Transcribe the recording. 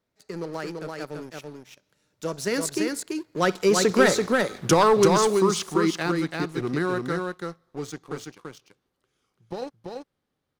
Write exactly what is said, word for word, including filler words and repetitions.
in the light, in the light of, evolution. of evolution. Dobzhansky, Dobzhansky like Asa like Gray, Asa Gray. Darwin's, Darwin's first great advocate, advocate in America, in America was a Christian. Was a Christian. Both, both